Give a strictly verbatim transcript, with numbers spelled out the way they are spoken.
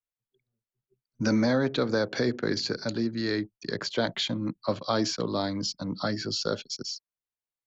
The merit of their paper is to alleviate the extraction of isolines and isosurfaces.